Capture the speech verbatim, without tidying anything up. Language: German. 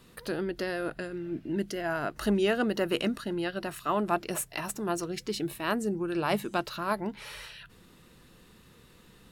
mit der, ähm, mit der Premiere, mit der W M-Premiere der Frauen, war das erste Mal so richtig im Fernsehen, wurde live übertragen.